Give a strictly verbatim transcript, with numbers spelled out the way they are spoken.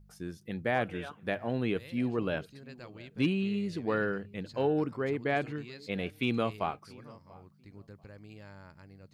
and badgers that only a few were left. These were an old gray badger and a female fox.